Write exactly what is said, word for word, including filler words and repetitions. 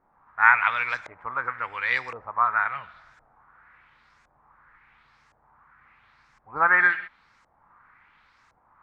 நான் அவர்களுக்கு சொல்லுகின்ற ஒரே ஒரு சமாதானம், முதலில்